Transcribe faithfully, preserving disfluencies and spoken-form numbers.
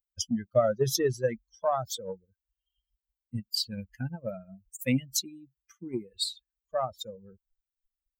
passenger car. This is a crossover. It's uh, kind of a fancy Prius crossover.